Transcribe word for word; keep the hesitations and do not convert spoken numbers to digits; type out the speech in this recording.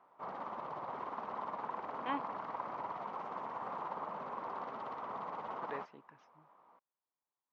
Mm, pobrecitas.